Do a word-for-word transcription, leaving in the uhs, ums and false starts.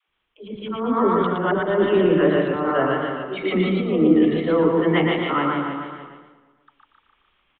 It is possible to have no universe, Father, which continues until the next time.